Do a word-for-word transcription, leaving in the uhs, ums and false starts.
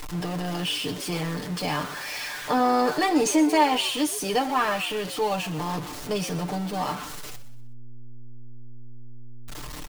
多的时间，这样。嗯，那你现在实习的话是做什么类型的工作啊？